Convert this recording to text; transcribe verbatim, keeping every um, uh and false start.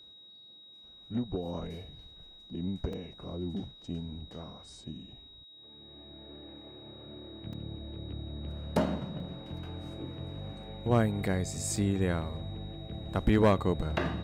Любое limpe kalu jin kasih.我应该是死了，tapi我可不。